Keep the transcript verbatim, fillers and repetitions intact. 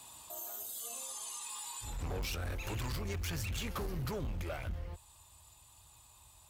Może podróżuje przez dziką dżunglę.